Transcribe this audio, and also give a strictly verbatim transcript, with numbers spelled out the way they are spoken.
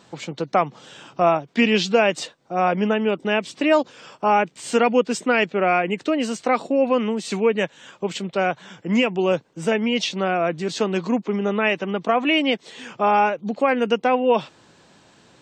в общем-то, там а, переждать а, минометный обстрел. А, с работы снайпера никто не застрахован. Ну, сегодня, в общем-то, не было замечено диверсионных групп именно на этом направлении. А, буквально до того...